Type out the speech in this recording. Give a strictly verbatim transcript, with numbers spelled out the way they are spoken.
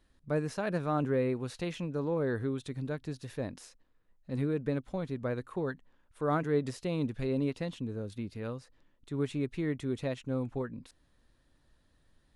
By the side of André was stationed the lawyer who was to conduct his defense, and who had been appointed by the court, for André disdained to pay any attention to those details, to which he appeared to attach no importance.